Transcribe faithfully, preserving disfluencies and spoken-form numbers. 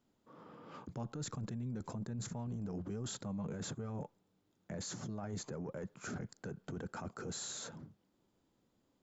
Bottles containing the contents found in the whale's stomach as well as flies that were attracted to the carcass.